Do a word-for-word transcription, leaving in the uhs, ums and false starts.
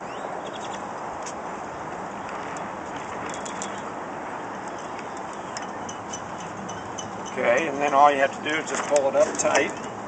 Okay, and then all you have to do is just pull it up tight.